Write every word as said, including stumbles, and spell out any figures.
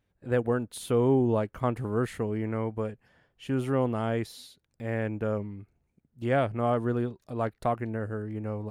that weren't so like controversial, you know, but she was real nice. And um yeah, no, I really I like talking to her, you know.